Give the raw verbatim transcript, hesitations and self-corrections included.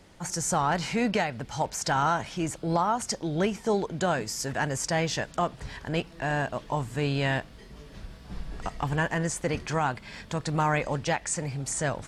Must decide who gave the pop star his last lethal dose of anaesthesia, oh, uh, of the uh, of an anaesthetic drug. Doctor Murray or Jackson himself.